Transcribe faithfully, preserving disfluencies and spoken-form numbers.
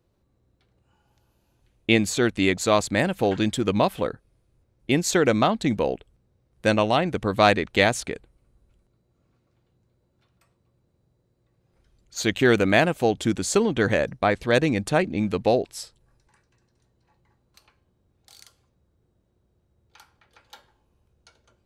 Insert the exhaust manifold into the muffler. Insert a mounting bolt, then align the provided gasket. Secure the manifold to the cylinder head by threading and tightening the bolts.